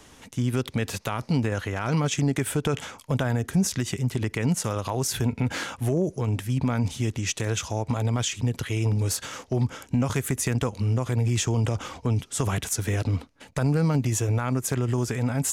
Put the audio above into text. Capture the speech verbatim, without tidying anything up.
Die wird mit Daten der Realmaschine gefüttert und eine künstliche Intelligenz soll herausfinden, wo und wie man hier die Stellschrauben einer Maschine drehen muss, um noch effizienter, um noch energieschonender und so weiter zu werden. Dann will man diese Nanocellulose in ein